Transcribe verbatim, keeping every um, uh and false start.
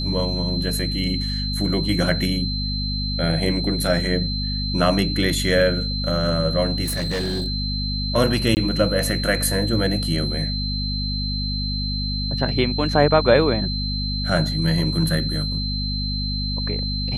जैसे कि फूलों की घाटी, हेमकुंड साहिब, नामिक ग्लेशियर, रॉन्टी सैडल, और भी कई मतलब ऐसे ट्रैक्स हैं जो मैंने किए हुए हैं। अच्छा, हेमकुंड साहिब आप गए हुए हैं? हाँ जी, मैं हेमकुंड साहिब गया हूँ। ओके।